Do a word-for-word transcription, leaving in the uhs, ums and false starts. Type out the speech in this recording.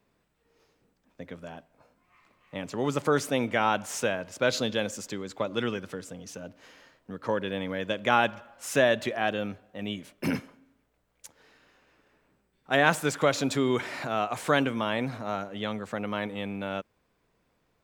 Think of that answer. What was the first thing God said? Especially in Genesis two, it was quite literally the first thing he said, and recorded anyway, that God said to Adam and Eve. I asked this question to uh, a friend of mine, uh, a younger friend of mine in uh,